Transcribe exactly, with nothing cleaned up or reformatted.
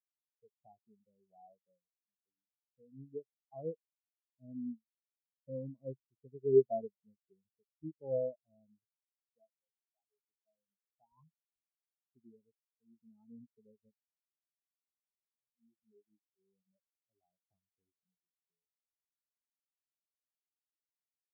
it's tracking very well the, the things with art and film art specifically, that it's making for people and that that is requiring fast to be able to please an audience. So there's a these movies too, and a lot of conversation with these too.